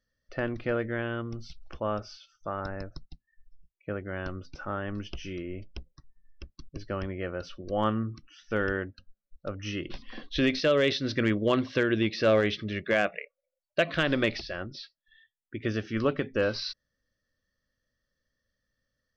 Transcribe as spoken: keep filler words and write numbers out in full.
ten kilograms plus five kilograms times G is going to give us one third of G. So the acceleration is going to be one third of the acceleration due to gravity. That kind of makes sense, because if you look at this,